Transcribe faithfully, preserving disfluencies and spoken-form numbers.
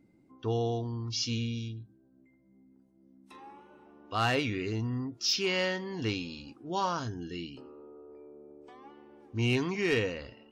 东西。白云千里万里，明月